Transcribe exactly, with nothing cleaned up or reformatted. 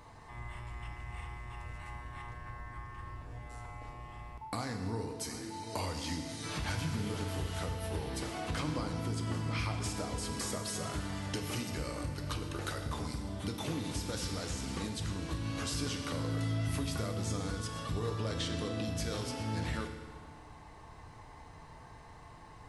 I am royalty. Are you? Have you been looking for the cut of royalty? Come by and visit one of the hottest styles from the South Side. Davida, the Clipper Cut Queen. The Queen specializes in men's grooming, precision color, freestyle designs, royal black shape-up details, and hair.